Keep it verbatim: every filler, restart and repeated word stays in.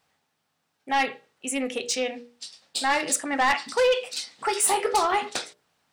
No, he's in the kitchen. No, he's coming back. Quick! Quick, say goodbye!